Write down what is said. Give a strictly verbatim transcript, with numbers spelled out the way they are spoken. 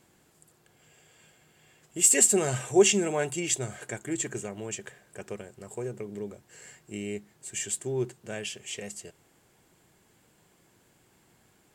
Естественно, очень романтично, как ключик и замочек, которые находят друг друга и существуют дальше в счастье.